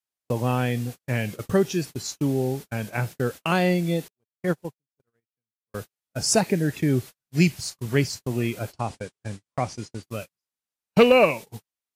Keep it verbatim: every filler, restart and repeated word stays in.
the line and approaches the stool, and after eyeing it with careful consideration for a second or two, leaps gracefully atop it and crosses his legs. Hello!